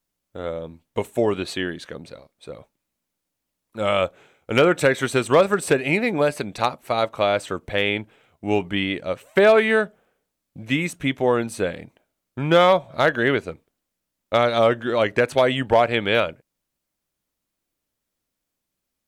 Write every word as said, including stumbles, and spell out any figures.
um, before the series comes out. So, uh, another texter says, Rutherford said anything less than top five class for Payne will be a failure. These people are insane. No, I agree with him. I, I agree. Like, that's why you brought him in.